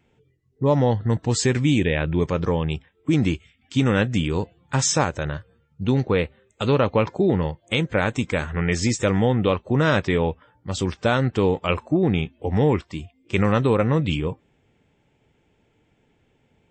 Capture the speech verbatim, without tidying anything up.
L'uomo non può servire a due padroni, quindi chi non ha Dio ha Satana. Dunque adora qualcuno e in pratica non esiste al mondo alcun ateo, ma soltanto alcuni o molti che non adorano Dio.